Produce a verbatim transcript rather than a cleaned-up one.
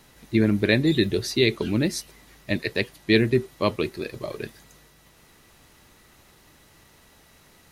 even branded the dossier communist and attacked Beardy publicly about it.